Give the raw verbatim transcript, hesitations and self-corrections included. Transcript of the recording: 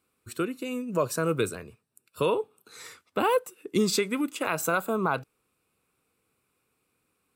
دکتری که این واکسن رو بزنیم. خب بعد این شکلی بود که از طرف مد